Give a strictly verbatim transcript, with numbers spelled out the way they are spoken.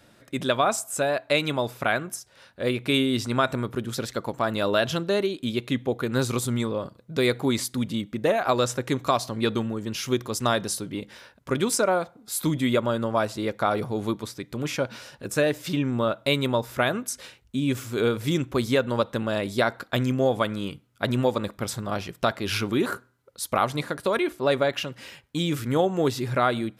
І для вас це Animal Friends, який зніматиме продюсерська компанія Legendary, і який поки не зрозуміло, до якої студії піде, але з таким кастом, я думаю, він швидко знайде собі продюсера, студію, я маю на увазі, яка його випустить, тому що це фільм Animal Friends, і він поєднуватиме як анімовані, анімованих персонажів, так і живих, справжніх акторів, лайв-екшн, і в ньому зіграють